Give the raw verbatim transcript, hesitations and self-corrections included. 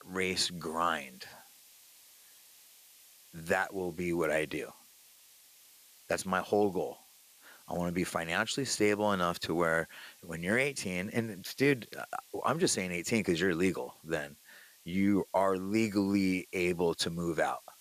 race grind, that will be what I do. That's my whole goal. I want to be financially stable enough to where when you're eighteen, and dude, I'm just saying eighteen because you're legal then. You are legally able to move out.